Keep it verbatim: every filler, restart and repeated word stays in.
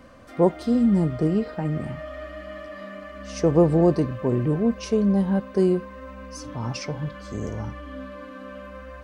спокійне дихання, що виводить болючий негатив з вашого тіла.